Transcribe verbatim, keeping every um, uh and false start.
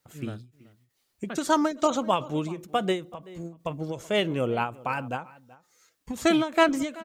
φύγει. Εκτός άμα είναι τόσο παππούς, γιατί πάντα παππου, παππουδοφέρνει ο Λαβ πάντα, που θέλει να κάνει διακοπές